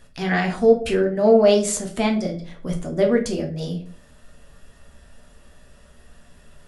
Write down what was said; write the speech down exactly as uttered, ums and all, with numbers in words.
and I hope you're no ways offended with the liberty of me.